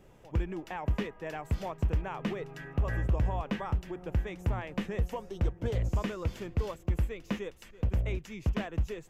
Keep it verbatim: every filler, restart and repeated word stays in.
with a new outfit that outsmarts the not-wit, puzzles the hard rock with the fake scientists from the abyss. My militant thoughts can sink ships. This A G strategist